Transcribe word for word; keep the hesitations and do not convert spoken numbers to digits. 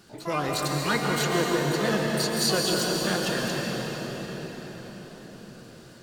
applies to microstrip antennas such as the patch antenna.